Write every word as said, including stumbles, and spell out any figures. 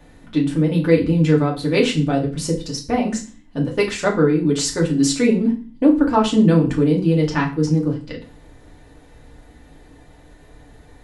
from any great danger of observation by the precipitous banks and the thick shrubbery which skirted the stream, no precaution known to an Indian attack was neglected.